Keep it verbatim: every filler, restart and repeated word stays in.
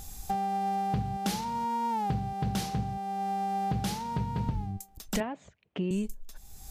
Das G